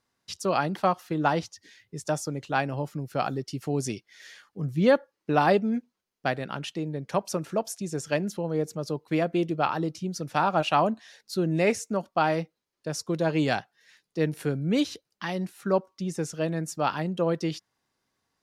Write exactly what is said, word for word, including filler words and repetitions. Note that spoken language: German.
nicht so einfach. Vielleicht ist das so eine kleine Hoffnung für alle Tifosi. Und wir bleiben bei den anstehenden Tops und Flops dieses Rennens, wo wir jetzt mal so querbeet über alle Teams und Fahrer schauen. Zunächst noch bei der Scuderia. Denn für mich ein Flop dieses Rennens war eindeutig